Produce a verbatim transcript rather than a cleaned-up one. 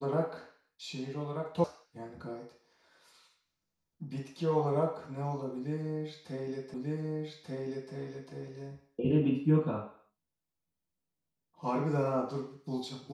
olarak, şehir olarak top yani gayet. Bitki olarak ne olabilir? T ile T ile T ile T ile T ile. T ile bitki yok abi. Harbiden ha, dur bulacağım.